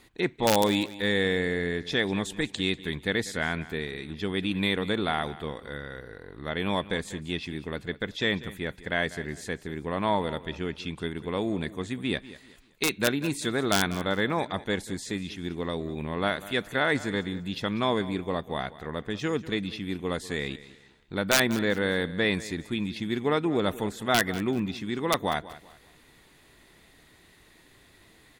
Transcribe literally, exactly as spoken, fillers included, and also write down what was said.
E poi eh, c'è uno specchietto interessante, il giovedì nero dell'auto, eh, la Renault ha perso il dieci virgola tre per cento, Fiat Chrysler il sette virgola nove per cento, la Peugeot il cinque virgola uno per cento e così via. E dall'inizio dell'anno la Renault ha perso il sedici virgola uno per cento, la Fiat Chrysler il diciannove virgola quattro per cento, la Peugeot il tredici virgola sei per cento, la Daimler Benz il quindici virgola due per cento, la Volkswagen l'undici virgola quattro per cento.